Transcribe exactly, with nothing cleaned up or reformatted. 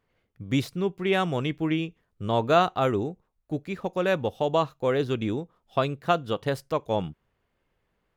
বিষ্ণুপ্ৰিয়া মণিপুৰী, নগা আৰু কুকিসকলে বসবাস কৰে যদিও সংখ্যাত যথেষ্ট কম।